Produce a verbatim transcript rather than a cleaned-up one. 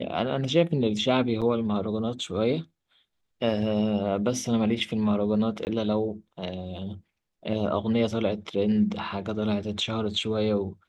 انا انا شايف ان الشعبي هو المهرجانات شويه. آه بس انا ماليش في المهرجانات الا لو آه آه اغنيه طلعت ترند، حاجه طلعت اتشهرت شويه